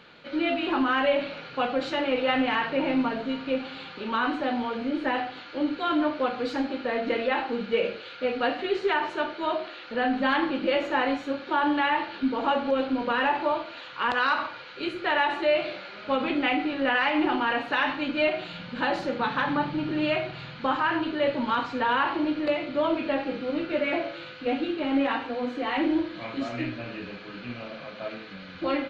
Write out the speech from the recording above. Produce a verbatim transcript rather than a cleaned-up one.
जितने भी हमारे कॉर्पोरेशन एरिया में आते हैं मस्जिद के इमाम साहब मौलवी साहब, उनको हम लोग कॉर्पोरेशन की तरफ जरिया खुद दे। एक बार फिर से आप सबको रमज़ान की ढेर सारी शुभकामनाएं, बहुत बहुत मुबारक हो। और आप इस तरह से कोविड नाइन्टीन लड़ाई में हमारा साथ दीजिए। घर से बाहर मत निकलिए, बाहर निकले तो मास्क लगा के निकले, दो मीटर की दूरी पे रहे। यही कहने आप लोगों से आई हूँ।